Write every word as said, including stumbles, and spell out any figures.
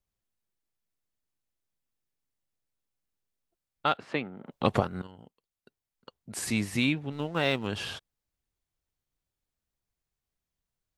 Ah, sim, opa, não, decisivo não é, mas